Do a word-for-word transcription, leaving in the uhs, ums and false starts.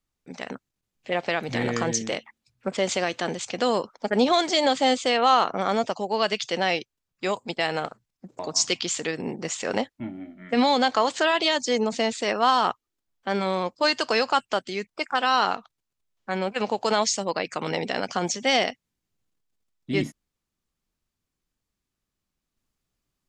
みたいな、ペラペラみたいな感じで、の先生がいたんですけど、なんか日本人の先生は、あなたここができてないよ、みたいな、こう指摘するんですよね。うんうんうん、でも、なんかオーストラリア人の先生は、あの、こういうとこ良かったって言ってから、あの、でもここ直した方がいいかもね、みたいな感じで、いい